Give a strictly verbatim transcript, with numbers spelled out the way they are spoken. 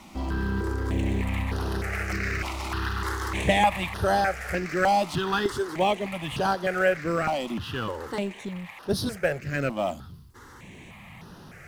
Kathy Kraft, congratulations. Welcome to the Shotgun Red Variety Show. Thank you. This has been kind of a